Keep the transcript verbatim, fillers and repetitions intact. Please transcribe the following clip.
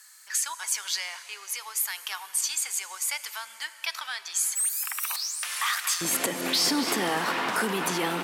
Perso sur Gers et au zéro cinq quarante-six zéro sept vingt-deux quatre-vingt-dix. Artiste, chanteur, comédien.